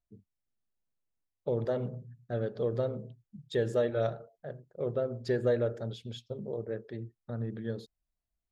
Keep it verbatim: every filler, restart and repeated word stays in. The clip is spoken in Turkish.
Oradan evet oradan Ceza'yla evet, oradan Ceza'yla tanışmıştım. O rapi hani biliyorsun.